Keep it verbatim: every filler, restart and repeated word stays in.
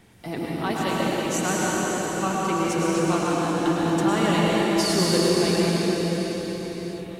Um, I think that we started parting as a fun and tiring so that it might